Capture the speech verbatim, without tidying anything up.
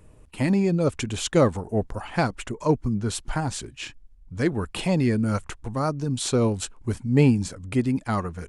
Canny enough to discover or perhaps to open this passage, they were canny enough to provide themselves with means of getting out of it.